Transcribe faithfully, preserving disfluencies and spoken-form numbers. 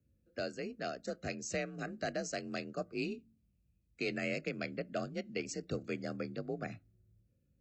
tờ giấy nợ cho Thành xem hắn ta đã dành mảnh góp ý. Kỳ này cái mảnh đất đó nhất định sẽ thuộc về nhà mình đó bố mẹ.